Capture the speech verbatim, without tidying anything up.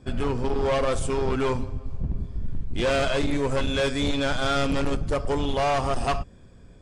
عبده ورسوله يا أيها الذين آمنوا اتقوا الله حق